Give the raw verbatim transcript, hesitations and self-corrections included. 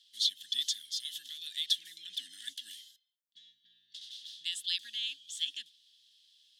See for details. Offer valid eight twenty-one through nine three. This Labor Day, say goodbye.